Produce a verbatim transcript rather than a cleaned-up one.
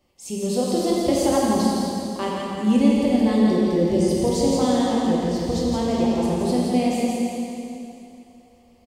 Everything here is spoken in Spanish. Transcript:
Si nosotros empezamos a ir entrenando de vez por semana, de vez por semana, ya pasamos en meses,